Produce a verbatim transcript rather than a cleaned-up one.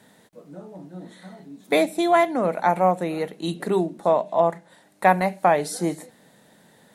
Beth yw enw'r aroddir i grŵp o organebau sydd